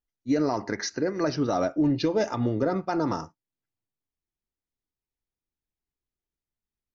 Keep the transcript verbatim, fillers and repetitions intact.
i en l'altre extrem l'ajudava un jove amb un gran Panamà.